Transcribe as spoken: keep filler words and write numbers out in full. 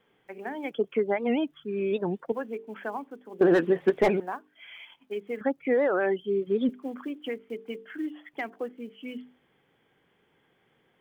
il y a quelques années qui donc, propose des conférences autour de, de ce thème-là. Et c'est vrai que euh, j'ai, j'ai vite compris que c'était plus qu'un processus